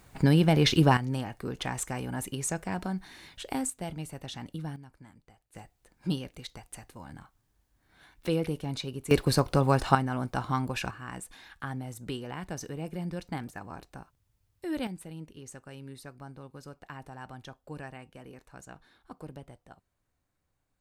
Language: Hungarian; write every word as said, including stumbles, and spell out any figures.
Noével és Iván nélkül császkáljon az éjszakában, s ez természetesen Ivánnak nem tetszett. Miért is tetszett volna? Féltékenységi cirkuszoktól volt hajnalonta hangos a ház, ám ez Bélát, az öreg rendőrt nem zavarta. Ő rendszerint éjszakai műszakban dolgozott, általában csak kora reggel ért haza, akkor betette a